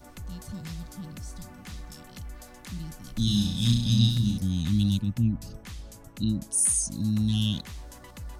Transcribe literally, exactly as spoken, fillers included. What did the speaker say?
kind of started about it. What do you think? Yeah, I, I definitely agree. I mean, like, I think it's not